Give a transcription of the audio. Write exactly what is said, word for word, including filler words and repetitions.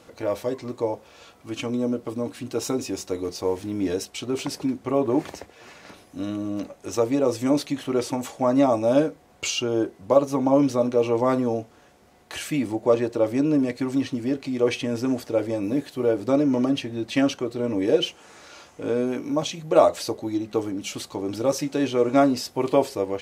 graphite, tylko wyciągniemy pewną kwintesencję z tego, co w nim jest. Przede wszystkim produkt mm, zawiera związki, które są wchłaniane przy bardzo małym zaangażowaniu krwi w układzie trawiennym, jak i również niewielkiej ilości enzymów trawiennych, które w danym momencie, gdy ciężko trenujesz, yy, masz ich brak w soku jelitowym i trzustkowym. Z racji tej, że organizm sportowca właśnie